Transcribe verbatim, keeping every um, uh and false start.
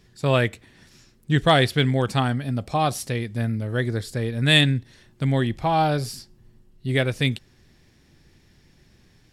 So like you'd probably spend more time in the pause state than the regular state. And then the more you pause, you got to think